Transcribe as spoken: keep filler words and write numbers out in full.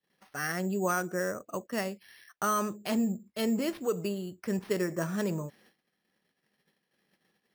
Fine, you are, girl. Okay. Um, and and this would be considered the honeymoon.